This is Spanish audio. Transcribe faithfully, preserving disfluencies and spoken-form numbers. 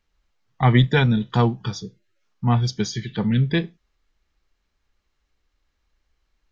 Habita en el Cáucaso, más específicamente